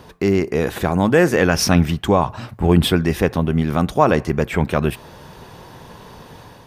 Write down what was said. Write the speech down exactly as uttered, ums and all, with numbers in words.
Et Fernandez, elle a cinq victoires pour une seule défaite en deux mille vingt-trois. Elle a été battue en quart de finale.